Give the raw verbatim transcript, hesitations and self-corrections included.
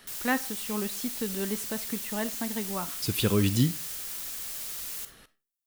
Place sur le site de l'espace culturel Saint-Grégoire. Sophie Rochdy.